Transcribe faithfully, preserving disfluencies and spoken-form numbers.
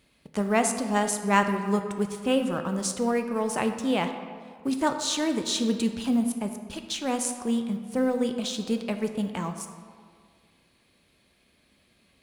The rest of us rather looked with favor on the Story Girl's idea. We felt sure that she would do penance as picturesquely and thoroughly as she did everything else.